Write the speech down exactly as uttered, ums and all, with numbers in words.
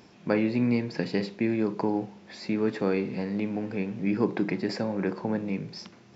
By using Names such as Phey Yew Kok Siva Choy and Lim Boon Heng We Hope to capture Some of The Common Names